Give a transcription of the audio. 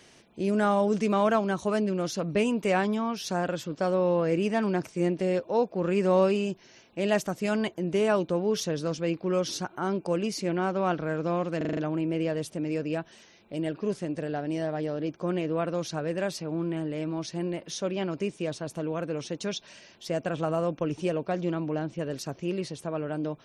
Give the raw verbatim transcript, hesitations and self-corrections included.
Y una última hora, una joven de unos veinte años ha resultado herida en un accidente ocurrido hoy en la estación de autobuses. Dos vehículos han colisionado alrededor de la una y media de este mediodía en el cruce entre la avenida de Valladolid con Eduardo Saavedra, según leemos en Soria Noticias. Hasta el lugar de los hechos se ha trasladado policía local y una ambulancia del SACIL y se está valorando